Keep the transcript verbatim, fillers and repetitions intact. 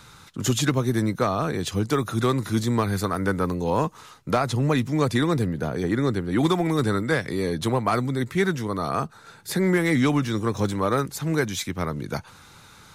좀 조치를 받게 되니까 예, 절대로 그런 거짓말 해서는 안 된다는 거. 나 정말 이쁜 것 같아 이런 건 됩니다. 예, 이런 건 됩니다. 욕도 먹는 건 되는데 예, 정말 많은 분들이 피해를 주거나 생명에 위협을 주는 그런 거짓말은 삼가해 주시기 바랍니다.